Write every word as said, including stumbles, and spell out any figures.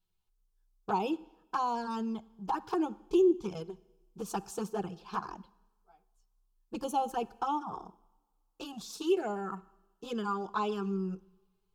right? And that kind of tinted the success that I had. Right. Because I was like, oh, in here, you know, I am